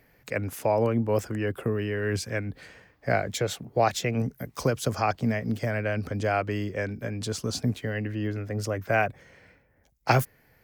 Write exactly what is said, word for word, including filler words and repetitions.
and following both of your careers and uh, just watching clips of Hockey Night in Canada and Punjabi and, and just listening to your interviews and things like that, I've